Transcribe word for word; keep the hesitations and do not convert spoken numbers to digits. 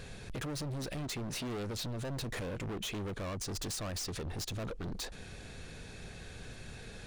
It was in his eighteenth year that an event occurred which he regards as decisive in his development.